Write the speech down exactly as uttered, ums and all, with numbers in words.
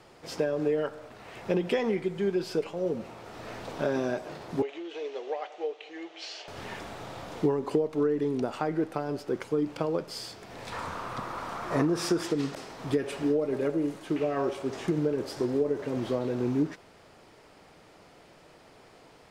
It's down there. And again, you could do this at home. Uh, we're using the Rockwell cubes. We're incorporating the Hydrotons, the clay pellets. And this system gets watered every two hours for two minutes. The water comes on and the nutrients.